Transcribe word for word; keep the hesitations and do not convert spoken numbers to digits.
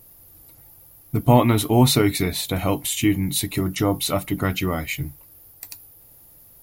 The partners also exist to help students secure jobs after graduation.